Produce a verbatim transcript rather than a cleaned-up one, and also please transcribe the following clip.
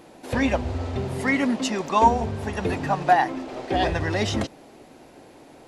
Freedom. Freedom to go, freedom to come back. Okay. When the relationship